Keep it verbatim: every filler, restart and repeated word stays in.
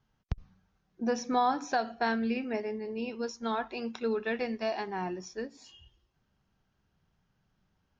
The small subfamily Melininae was not included in their analysis.